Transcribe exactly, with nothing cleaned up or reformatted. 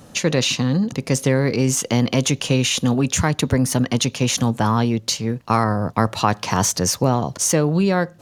tradition because there is an educational, we try to bring some educational value to our, our podcast as well. So we are